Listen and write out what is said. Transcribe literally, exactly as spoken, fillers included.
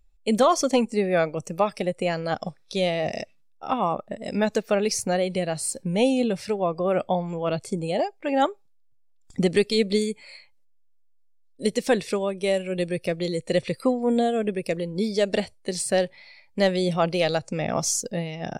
Idag så tänkte du och jag gå tillbaka lite grann och eh, ja, möta upp våra lyssnare i deras mejl och frågor om våra tidigare program. Det brukar ju bli lite följdfrågor och det brukar bli lite reflektioner och det brukar bli nya berättelser när vi har delat med oss eh,